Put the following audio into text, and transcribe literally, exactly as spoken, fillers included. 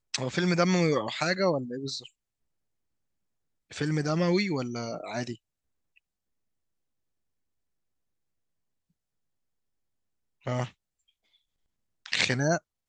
هو فيلم دموي او حاجة ولا ايه بالظبط؟ فيلم دموي ولا عادي؟ اه. خناق.